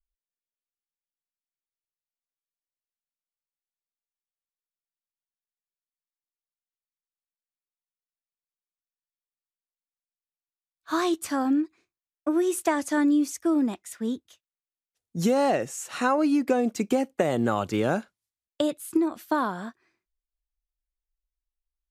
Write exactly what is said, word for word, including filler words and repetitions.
Hi, Tom. We start our new school next week. Yes, how are you going to get there, Nadia? It's not far.